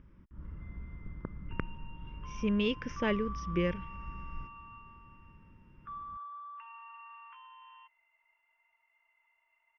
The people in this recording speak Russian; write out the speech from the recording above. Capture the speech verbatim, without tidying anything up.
семейка салют сбер